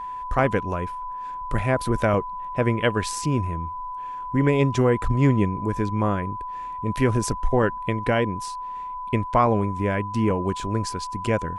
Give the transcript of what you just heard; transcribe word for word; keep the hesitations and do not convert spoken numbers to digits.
private life, perhaps without having ever seen him. We may enjoy communion with his mind and feel his support and guidance in following the ideal which links us together.